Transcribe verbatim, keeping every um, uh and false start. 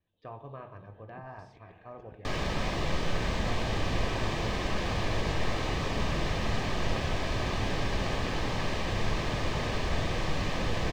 จองเข้ามาผ่าน Agoda ผ่านเข้าระบบอย่าง